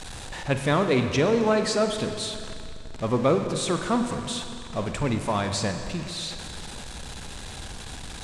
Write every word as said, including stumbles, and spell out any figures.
had found a jelly-like substance of about the circumference of a twenty-five cent piece.